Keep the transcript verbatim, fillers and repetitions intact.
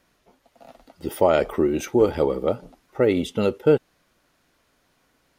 The fire crews were, however, praised on a personal